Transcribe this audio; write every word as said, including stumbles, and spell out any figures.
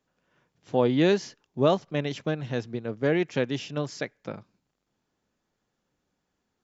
for years wealth management has been a very traditional sector